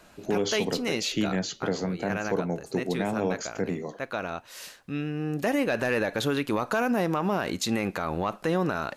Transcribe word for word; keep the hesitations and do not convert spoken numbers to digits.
たったいちねんしかあのやらなかったですね、中さんだからね。だから、うーん、誰が誰だか正直わからないままいちねんかん終わったような